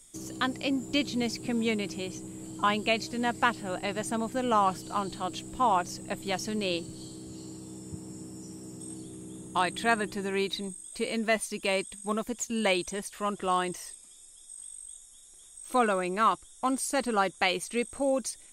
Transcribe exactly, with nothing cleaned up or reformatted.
And indigenous communities are engaged in a battle over some of the last untouched parts of Yasuni. I travelled to the region to investigate one of its latest front lines. Following up on satellite-based reports